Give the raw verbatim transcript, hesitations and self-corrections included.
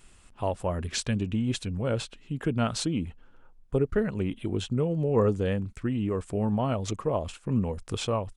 How far it extended east and west he could not see, but apparently it was no more than three or four miles across from north to south.